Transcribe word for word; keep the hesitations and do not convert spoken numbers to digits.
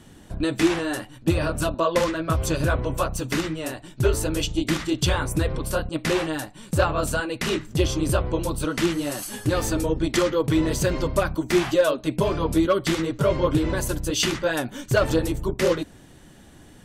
Nevinné, běhat za balónem a přehrabovat se v líně. Byl jsem ještě dítě, čas nepodstatně plyne. Závazaný kid, vděčný za pomoc rodině. Měl jsem oby do doby, než jsem to pak uviděl. Ty podoby rodiny probodly mé srdce šípem, zavřený v kupoli.